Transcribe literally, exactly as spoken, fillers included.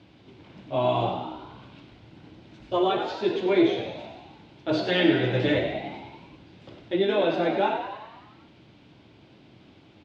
Uh, a life situation, a standard of the day. And you know, as I got